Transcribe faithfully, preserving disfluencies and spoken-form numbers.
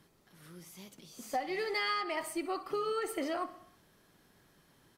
Vous êtes ici. Salut Luna, merci beaucoup, c'est gentil.